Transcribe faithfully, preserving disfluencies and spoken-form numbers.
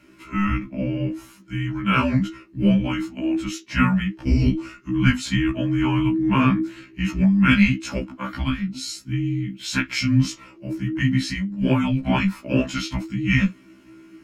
heard of the renowned wildlife artist Jeremy Paul, who lives here on the Isle of Man. He's won many top accolades, the sections of the B B C Wildlife Artist of the Year,